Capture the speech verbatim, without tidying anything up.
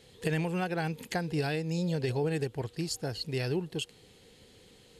Tenemos una gran cantidad de niños, de jóvenes deportistas, de adultos